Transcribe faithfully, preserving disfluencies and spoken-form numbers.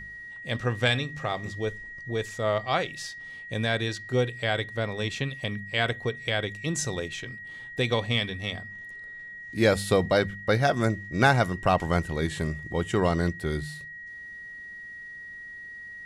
and preventing problems with, with uh, ice. And that is good attic ventilation and adequate attic insulation. They go hand in hand. Yes, so by by having not having proper ventilation, what you run into is